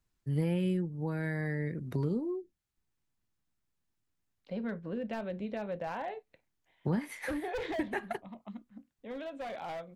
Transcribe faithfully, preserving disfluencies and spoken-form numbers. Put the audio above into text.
They were blue? They were blue, dabba dee dabba die? What? You remember that song? Um,